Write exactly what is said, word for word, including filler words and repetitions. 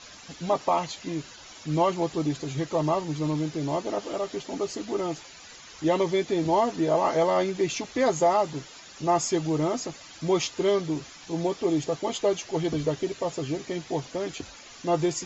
Uma parte que nós motoristas reclamávamos da noventa e nove era, era a questão da segurança. E a noventa e nove ela, ela investiu pesado na segurança, mostrando para o motorista a quantidade de corridas daquele passageiro, que é importante na decisão